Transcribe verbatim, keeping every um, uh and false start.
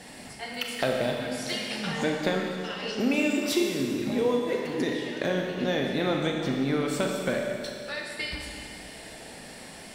Okay. Victim? Mewtwo! You're a victim. Uh, no, you're not a victim, you're a suspect.